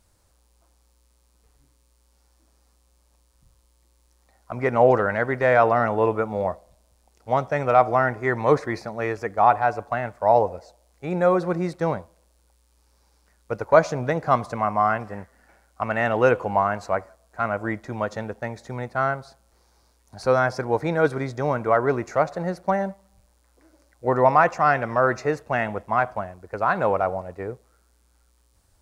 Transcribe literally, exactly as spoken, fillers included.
I'm getting older, and every day I learn a little bit more. One thing that I've learned here most recently is that God has a plan for all of us. He knows what He's doing. But the question then comes to my mind, and I'm an analytical mind, so I kind of read too much into things too many times. So then I said, well, if He knows what He's doing, do I really trust in His plan? Or do am I trying to merge His plan with my plan? Because I know what I want to do.